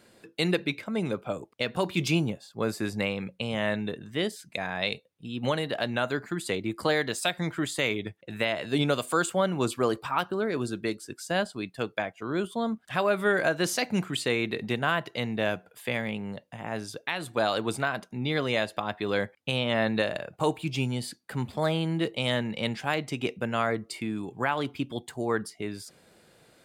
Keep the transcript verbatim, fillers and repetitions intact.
end up becoming the Pope. Pope Eugenius was his name. And this guy, he wanted another crusade. He declared a second crusade that, you know, the first one was really popular. It was a big success. We took back Jerusalem. However, uh, the second crusade did not end up faring as, as well. It was not nearly as popular. And uh, Pope Eugenius complained and, and tried to get Bernard to rally people towards his